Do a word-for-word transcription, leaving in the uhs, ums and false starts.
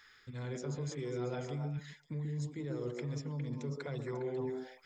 imaginar esa sociedad, alguien muy inspirador que en ese momento cayó